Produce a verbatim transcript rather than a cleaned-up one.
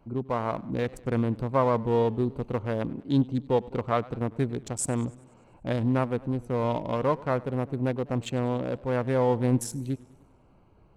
grupa eksperymentowała, bo był to trochę indie pop, trochę alternatywy, czasem nawet nieco rocka alternatywnego tam się pojawiało, więc